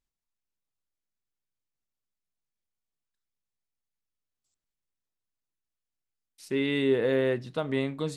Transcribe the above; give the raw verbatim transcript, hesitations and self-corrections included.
Sí, eh, yo también